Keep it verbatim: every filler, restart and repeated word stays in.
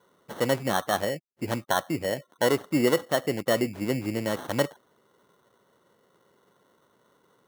समझ में आता है कि हम पापी हैं और उसकी व्यवस्था के मुताबिक जीवन जीने में असमर्थ